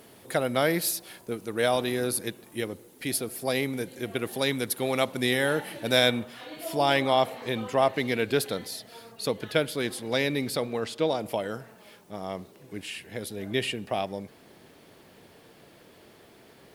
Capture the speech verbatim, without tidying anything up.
Kind of nice. The the reality is it you have a piece of flame, that a bit of flame that's going up in the air and then flying off and dropping at a distance. So potentially it's landing somewhere still on fire, um, which has an ignition problem.